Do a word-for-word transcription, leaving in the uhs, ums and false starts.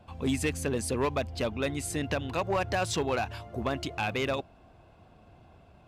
His Excellency Robert Kyagulanyi Ssentamu nga bw'ataasobola kuba nti abeerawo